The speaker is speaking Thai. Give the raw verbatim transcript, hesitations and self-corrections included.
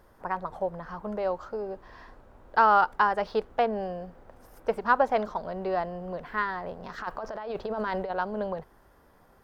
ประกันสังคมนะคะคุณเบลคือเอ่ออาจจะคิดเป็น เจ็ดสิบห้าเปอร์เซ็นต์ ของเงินเดือน หนึ่งหมื่นห้าพัน อะไรอย่างเงี้ยค่ะก็จะได้อยู่ที่ประมาณเดือนละ หนึ่งหมื่น